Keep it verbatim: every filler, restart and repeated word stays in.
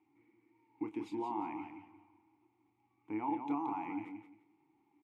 with his lie. They all die,